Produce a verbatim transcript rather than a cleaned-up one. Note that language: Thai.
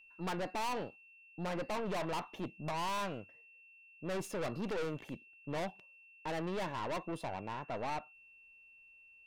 มันจะต้องมันจะต้องยอมรับผิดบ้างในส่วนที่ตัวเองผิดเนาะอันนี้อย่าหาว่ากูสอนนะแต่ว่า